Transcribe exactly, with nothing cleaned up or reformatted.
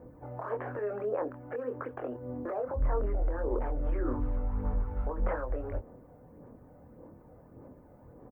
quite firmly and very quickly, they will tell you no, and you will tell them